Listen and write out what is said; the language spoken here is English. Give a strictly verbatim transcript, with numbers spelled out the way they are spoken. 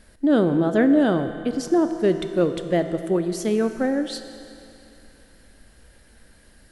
No, mother, no. It is not good to go to bed before you say your prayers.